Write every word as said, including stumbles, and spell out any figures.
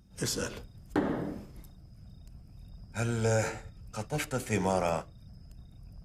اسأل. هل قطفت الثمار